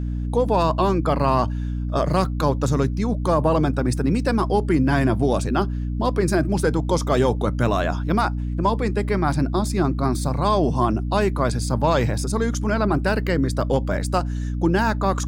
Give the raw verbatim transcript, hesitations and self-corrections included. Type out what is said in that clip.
kovaa, ankaraa rakkautta, se oli tiukkaa valmentamista, niin miten mä opin näinä vuosina? Mä opin sen, että musta ei tule koskaan joukkuepelaaja. Ja mä, ja mä opin tekemään sen asian kanssa rauhan aikaisessa vaiheessa. Se oli yksi mun elämän tärkeimmistä opeista, kun nämä kaksi